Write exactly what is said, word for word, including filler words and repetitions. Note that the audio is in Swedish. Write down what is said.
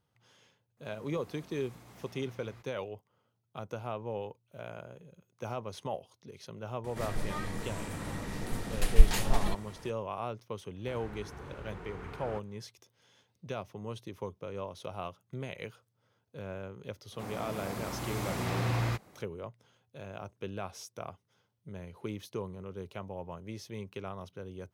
Och jag tyckte ju för tillfället då att det här var, det här var smart. Liksom. Det här var verkligen grej. Det är så här man måste göra. Allt var så logiskt, rent biomekaniskt. Därför måste ju folk börja göra så här mer. Eftersom vi alla är mer skolade, tror jag, att belasta med skivstången, och det kan bara vara en viss vinkel, annars blir det jätte